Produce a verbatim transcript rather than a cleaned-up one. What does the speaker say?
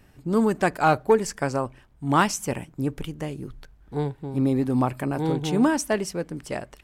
Ну, мы так, а Коля сказал, мастера не предают. Угу. Имею в виду Марка Анатольевича. Угу. И мы остались в этом театре.